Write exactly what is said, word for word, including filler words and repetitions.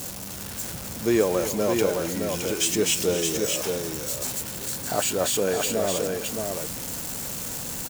B L S now uses. It's just a, it's just a, uh, how should I say? It's not a, it's not a